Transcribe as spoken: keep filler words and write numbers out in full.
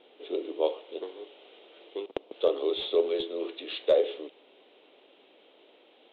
schon gemacht. Ja. Und dann hast du, sagen wir es noch, die steifen